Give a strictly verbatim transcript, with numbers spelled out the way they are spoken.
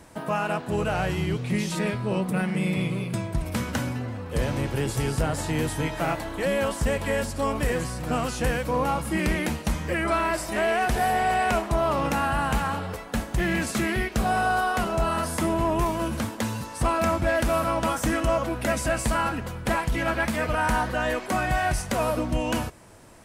Para por aí o que chegou pra mim. É, nem precisa se explicar, porque eu sei que esse começo não chegou ao fim. E vai ser demorar, esticou o assunto. Só não beijou, não vacilou, porque cê sabe que aqui na minha quebrada eu conheço todo mundo.